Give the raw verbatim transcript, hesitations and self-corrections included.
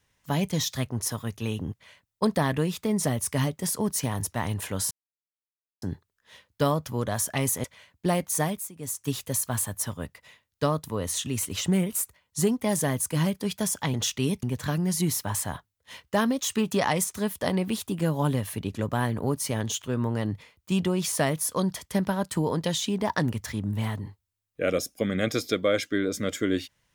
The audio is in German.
weite Strecken zurücklegen und dadurch den Salzgehalt des Ozeans beeinflussen. Dort, wo das Eis ist, bleibt salziges, dichtes Wasser zurück. Dort, wo es schließlich schmilzt, sinkt der Salzgehalt durch das eingetragene Süßwasser. Damit spielt die Eisdrift eine wichtige Rolle für die globalen Ozeanströmungen, die durch Salz- und Temperaturunterschiede angetrieben werden. Ja, das prominenteste Beispiel ist natürlich